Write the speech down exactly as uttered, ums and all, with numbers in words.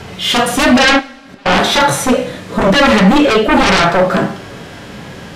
shakhsiyadan waa shakhsi hurdada haddii ay ku yaraato kan